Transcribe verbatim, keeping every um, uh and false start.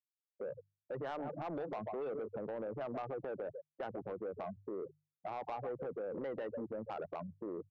对，而且他他模仿所有的成功人，像巴菲特的价值投资的方式，然后巴菲特的内在积分法的方式，